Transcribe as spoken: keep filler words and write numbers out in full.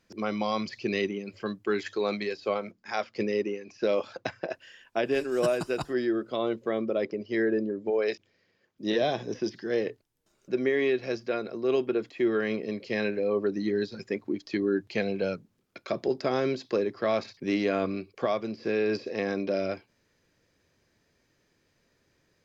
My mom's Canadian from British Columbia, so I'm half Canadian. So I didn't realize that's where you were calling from, but I can hear it in your voice. Yeah, this is great. The Myriad has done a little bit of touring in Canada over the years. I think we've toured Canada a couple times, played across the um, provinces, and uh,